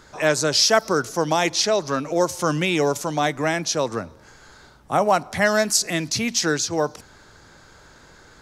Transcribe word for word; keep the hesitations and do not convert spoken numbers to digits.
as a shepherd for my children or for me or for my grandchildren. I want parents and teachers who are